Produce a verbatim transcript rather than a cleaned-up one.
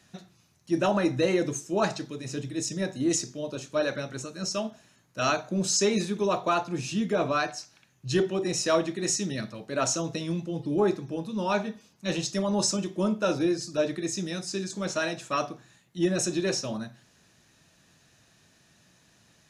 que dá uma ideia do forte potencial de crescimento, e esse ponto acho que vale a pena prestar atenção, tá? Com seis vírgula quatro gigawatts de potencial de crescimento. A operação tem um ponto oito, um ponto nove, a gente tem uma noção de quantas vezes isso dá de crescimento se eles começarem de fato a ir nessa direção, né?